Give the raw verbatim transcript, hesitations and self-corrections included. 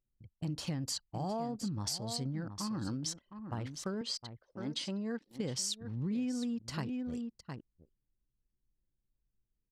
And tense all the muscles in your arms by first clenching your fists really tightly.